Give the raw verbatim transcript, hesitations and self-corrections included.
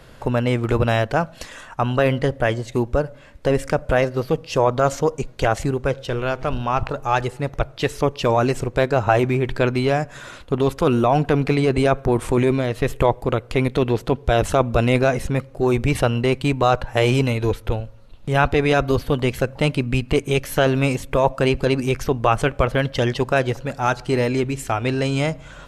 को मैंने ये वीडियो बनाया था अंबर इंटरप्राइजेस के ऊपर, तब इसका प्राइस दोस्तों चौदह सौ इक्यासी रुपये चल रहा था। मात्र आज इसने पच्चीस सौ चौवालीस रुपये का हाई भी हिट कर दिया है। तो दोस्तों लॉन्ग टर्म के लिए यदि आप पोर्टफोलियो में ऐसे स्टॉक को रखेंगे तो दोस्तों पैसा बनेगा, इसमें कोई भी संदेह की बात है ही नहीं दोस्तों। यहाँ पे भी आप दोस्तों देख सकते हैं कि बीते एक साल में स्टॉक करीब करीब एक सौ बासठ परसेंट चल चुका है, जिसमें आज की रैली अभी शामिल नहीं है।